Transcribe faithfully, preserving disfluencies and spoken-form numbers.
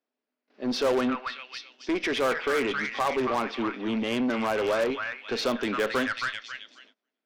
And so when features are created, you probably want to rename them right away to something different.